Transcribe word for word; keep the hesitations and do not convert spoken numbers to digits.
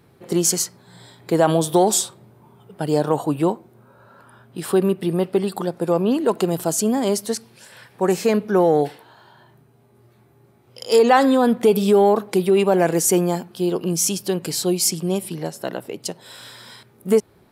Actrices, quedamos dos, María Rojo y yo, y fue mi primer película. Pero a mí lo que me fascina de esto es, por ejemplo, el año anterior que yo iba a la reseña, quiero, insisto en que soy cinéfila hasta la fecha,